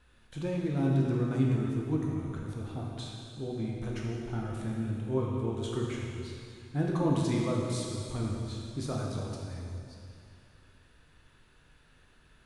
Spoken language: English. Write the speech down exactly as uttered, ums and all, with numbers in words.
Today we landed the remainder of the woodwork of the hut, all the petrol, paraffin and oil of all descriptions, and a quantity of oats for the ponies, besides alternators.